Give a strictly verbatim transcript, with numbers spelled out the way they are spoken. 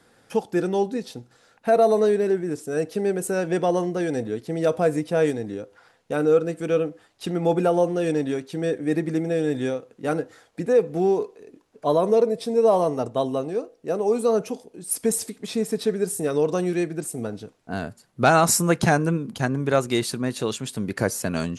çok derin olduğu için her alana yönelebilirsin. Yani kimi mesela web alanında yöneliyor, kimi yapay zeka yöneliyor. Yani örnek veriyorum, kimi mobil alanına yöneliyor, kimi veri bilimine yöneliyor. Yani bir de bu alanların içinde de alanlar dallanıyor. Yani o yüzden de çok spesifik bir şey seçebilirsin. Yani oradan yürüyebilirsin bence. Evet. Ben aslında kendim kendim biraz geliştirmeye çalışmıştım birkaç sene önce.